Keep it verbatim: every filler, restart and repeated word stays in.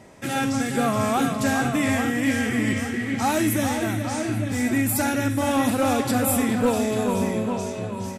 نگاه کردی ای زینب دیدی سر ماه را کسی بود